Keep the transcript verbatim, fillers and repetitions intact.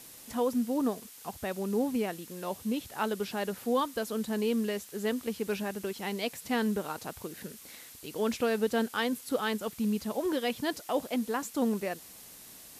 tausend Wohnungen. Auch bei Vonovia liegen noch nicht alle Bescheide vor. Das Unternehmen lässt sämtliche Bescheide durch einen externen Berater prüfen. Die Grundsteuer wird dann eins zu eins auf die Mieter umgerechnet. Auch Entlastungen werden